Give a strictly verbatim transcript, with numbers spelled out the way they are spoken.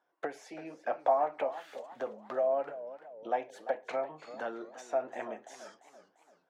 perceive a part of the broad light spectrum the sun emits.